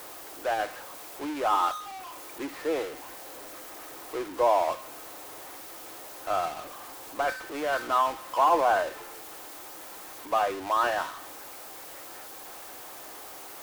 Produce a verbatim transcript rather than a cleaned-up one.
that we are the same with God, uh, but we are now covered by Maya.